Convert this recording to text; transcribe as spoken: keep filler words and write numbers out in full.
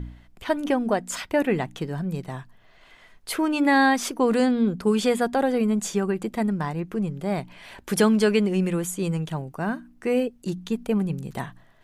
편견과 차별을 낳기도 합니다. 촌이나 시골은 도시에서 떨어져 있는 지역을 뜻하는 말일 뿐인데 부정적인 의미로 쓰이는 경우가 꽤 있기 때문입니다.